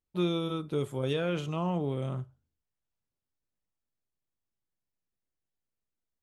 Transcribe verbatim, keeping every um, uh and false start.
de, de voyage, non? Ou, euh,